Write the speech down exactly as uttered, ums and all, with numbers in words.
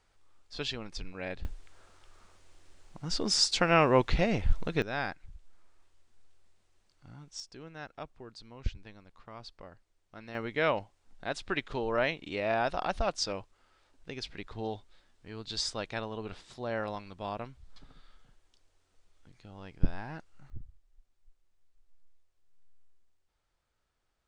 especially when it's in red. This one's turning out okay. Look at that. Uh, it's doing that upwards motion thing on the crossbar. And there we go. That's pretty cool, right? Yeah, I, th I thought so. I think it's pretty cool. Maybe we'll just like add a little bit of flare along the bottom. Go like that.